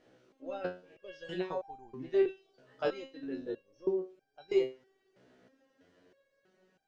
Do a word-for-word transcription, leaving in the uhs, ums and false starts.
وتوجه لهم حلول مثل قضية الوجود، قضية